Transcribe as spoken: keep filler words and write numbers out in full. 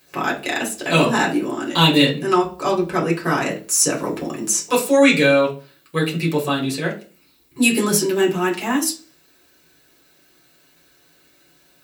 podcast, I oh, will have you on it. I'm in. And I'll, I'll probably cry at several points. Before we go, where can people find you, Sarah? You can listen to my podcast